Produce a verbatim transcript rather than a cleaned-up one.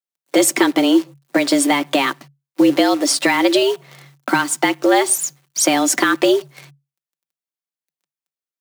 This company bridges that gap. We build the strategy, prospect lists, sales copy,